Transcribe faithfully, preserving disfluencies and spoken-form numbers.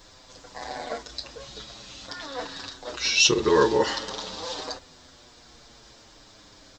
She's so adorable.